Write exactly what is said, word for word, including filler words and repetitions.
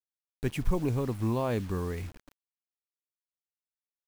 but you probably heard of library.